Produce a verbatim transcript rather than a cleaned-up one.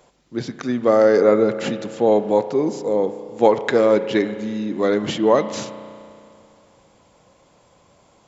Basically, buy another three to four bottles of vodka, Jack D, whatever she wants.